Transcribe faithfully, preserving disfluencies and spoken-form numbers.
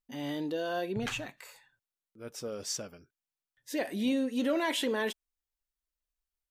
And uh, give me a check. That's a seven. So yeah, you, you don't actually manage